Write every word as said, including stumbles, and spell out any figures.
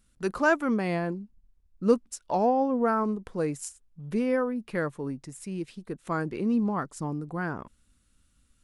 The clever man looked all around the place very carefully to see if he could find any marks on the ground.